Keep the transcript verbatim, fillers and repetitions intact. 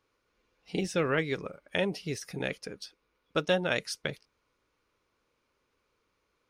He's a regular, and he's connected, but then I expect